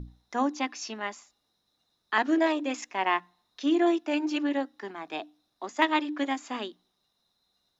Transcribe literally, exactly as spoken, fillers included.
到着します。危ないですから、黄色い点字ブロックまでお下がりください。